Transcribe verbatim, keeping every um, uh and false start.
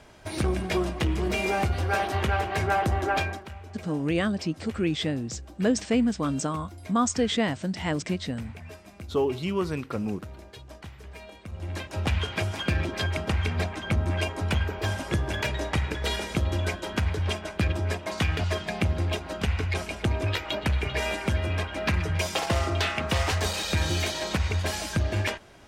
Multiple reality cookery shows. Most famous ones are MasterChef and Hell's Kitchen. So he was in Kannur.